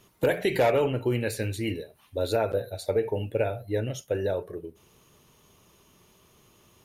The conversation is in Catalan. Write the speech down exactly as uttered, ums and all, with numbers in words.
Practicava una cuina senzilla, basada a saber comprar i a no espatllar el producte.